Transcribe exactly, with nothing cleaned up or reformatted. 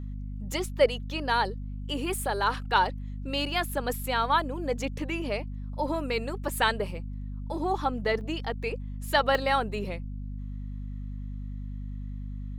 ਜਿਸ ਤਰੀਕੇ ਨਾਲ ਇਹ ਸਲਾਹਕਾਰ ਮੇਰੀਆਂ ਸਮੱਸਿਆਵਾਂ ਨੂੰ ਨਜਿੱਠਦੀ ਹੈ, ਉਹ ਮੈਨੂੰ ਪਸੰਦ ਹੈ। ਉਹ ਹਮਦਰਦੀ ਅਤੇ ਸਬਰ ਲਿਆਉਂਦੀ ਹੈ।